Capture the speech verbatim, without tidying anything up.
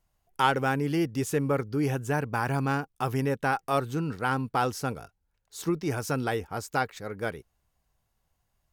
आडवाणीले December दुई हजार बाह्रमा अभिनेता अर्जुन रामपालसँग श्रुति हसनलाई हस्ताक्षर गरे।